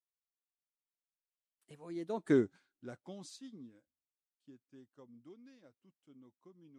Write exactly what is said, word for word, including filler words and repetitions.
Et vous voyez donc que la consigne qui était comme donnée à toutes nos communautés